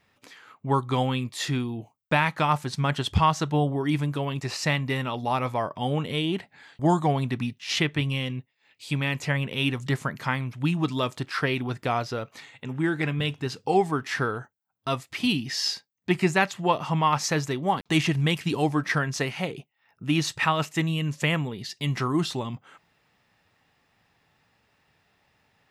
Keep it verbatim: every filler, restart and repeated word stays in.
We're going to back off as much as possible. We're even going to send in a lot of our own aid. We're going to be chipping in humanitarian aid of different kinds. We would love to trade with Gaza, and we're going to make this overture of peace because that's what Hamas says they want. They should make the overture and say, hey, these Palestinian families in Jerusalem